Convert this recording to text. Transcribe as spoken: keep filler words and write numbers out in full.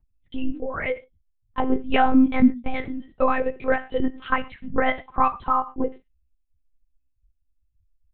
asking for it. I was young and thin, so I was dressed in a tight red crop top with